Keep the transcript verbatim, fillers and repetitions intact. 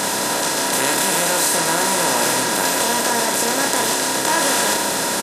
全然減らして何が悪いんだよ。だからその度ターゲット